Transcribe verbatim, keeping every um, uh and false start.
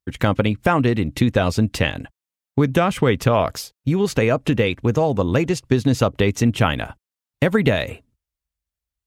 company founded in two thousand ten. With Daxue Talks, you will stay up to date with all the latest business updates in China every day.